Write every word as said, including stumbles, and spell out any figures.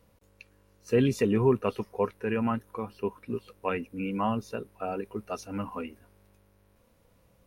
Sellisel juhul tasub korteriomaniga suhtlust vaid minimaalsel vajalikul tasemel hoida.